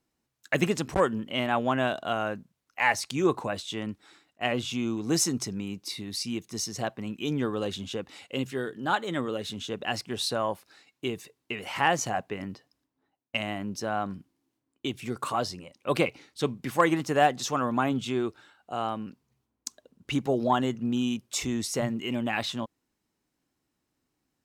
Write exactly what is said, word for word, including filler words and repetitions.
I think it's important, and I want to uh, ask you a question as you listen to me to see if this is happening in your relationship. And if you're not in a relationship, ask yourself if, if it has happened and um, if you're causing it. Okay, so before I get into that, just want to remind you, um, people wanted me to send international